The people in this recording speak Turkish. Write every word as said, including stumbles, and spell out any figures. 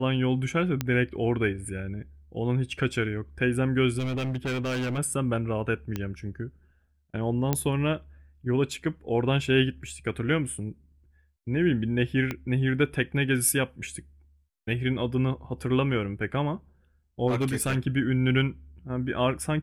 falan yol düşerse direkt oradayız yani. Onun hiç kaçarı yok. Teyzem gözlemeden bir kere daha yemezsem ben rahat etmeyeceğim çünkü. Yani ondan sonra yola çıkıp oradan şeye gitmiştik, hatırlıyor musun? Ne bileyim, bir nehir nehirde tekne gezisi yapmıştık. Nehrin adını hatırlamıyorum pek ama orada bir Akyaka. sanki bir ünlünün, ha bir ar- sanki